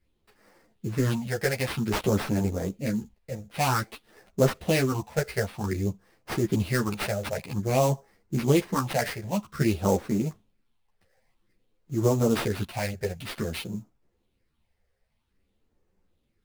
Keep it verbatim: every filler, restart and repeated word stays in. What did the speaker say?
then you're going to get some distortion anyway. And in fact, let's play a little clip here for you so you can hear what it sounds like. And while these waveforms actually look pretty healthy, you will notice there's a tiny bit of distortion.